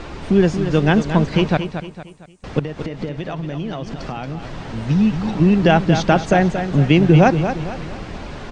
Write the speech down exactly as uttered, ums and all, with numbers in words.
Gefühl, das ist so ein ganz konkreter, und der, der, der wird auch in Berlin ausgetragen. Wie grün darf eine Stadt sein und wem gehört die?